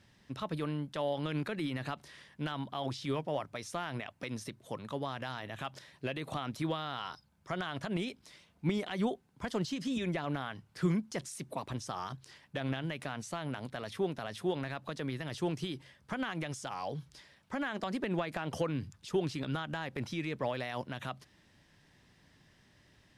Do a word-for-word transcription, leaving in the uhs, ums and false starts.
ภาพยนตร์จอเงินก็ดีนะครับนำเอาชีวประวัติไปสร้างเนี่ยเป็นสิบคนก็ว่าได้นะครับและด้วยความที่ว่าพระนางท่านนี้มีอายุพระชนชีพที่ยืนยาวนานถึงเจ็ดสิบกว่าพรรษาดังนั้นในการสร้างหนังแต่ละช่วงแต่ละช่วงนะครับก็จะมีตั้งแต่ช่วงที่พระนางยังสาวพระนางตอนที่เป็นวัยกลางคนช่วงชิงอำนาจได้เป็นที่เรียบร้อยแล้วนะครับ